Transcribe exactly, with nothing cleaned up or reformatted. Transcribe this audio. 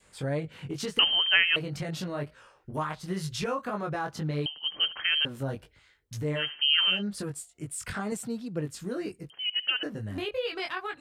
right? It's just like intentional, like, watch this joke I'm about to make of like their. So it's it's kind of sneaky, but it's really it's better than that. Maybe I want.